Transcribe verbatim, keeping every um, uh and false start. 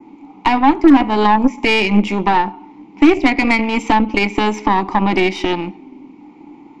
I want to have a long stay in Juba. Please recommend me some places for accommodation.